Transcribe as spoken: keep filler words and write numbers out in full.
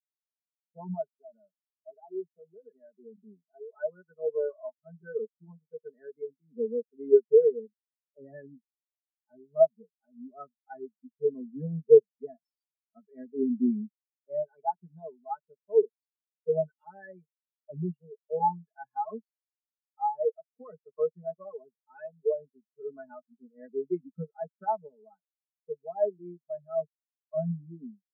so much better. Like, I used to live in Airbnb. I, I lived in over one hundred or two hundred different Airbnbs over a three-year period, and I loved it. I loved, I became a really good guest of Airbnb, and I got to know lots of hosts. So when I initially owned a house, I, of course, the first thing I thought was, I'm going to turn my house into an Airbnb because I travel a lot. So why leave my house unused